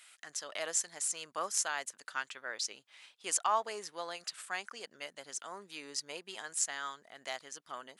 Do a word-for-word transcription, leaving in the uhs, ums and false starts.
And so Edison has seen both sides of the controversy. He is always willing to frankly admit that his own views may be unsound and that his opponent,